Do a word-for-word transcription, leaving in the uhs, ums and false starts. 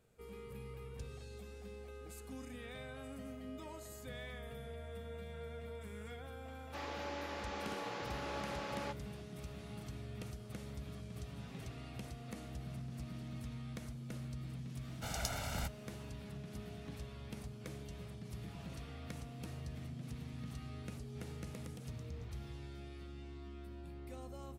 escurriéndose. Cada